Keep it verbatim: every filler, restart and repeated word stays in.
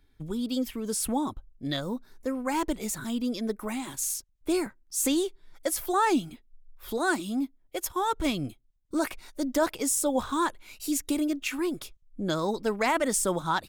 wading through the swamp. No, the rabbit is hiding in the grass. There, see? It's flying. Flying? It's hopping. Look, the duck is so hot, he's getting a drink. No, the rabbit is so hot,